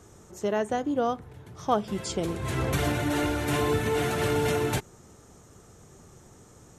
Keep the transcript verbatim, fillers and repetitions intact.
رضوی را خواهید شنید.